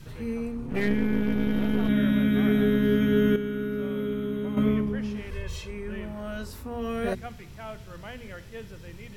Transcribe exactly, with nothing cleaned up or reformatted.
He knew. She was for a comfy couch, reminding our kids that they need to